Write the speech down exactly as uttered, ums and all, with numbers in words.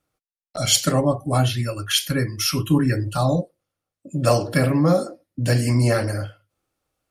Es troba quasi a l'extrem sud-oriental del terme de Llimiana.